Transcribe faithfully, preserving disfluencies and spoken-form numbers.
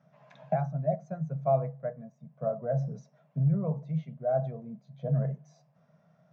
As an exencephalic pregnancy progresses, the neural tissue gradually degenerates.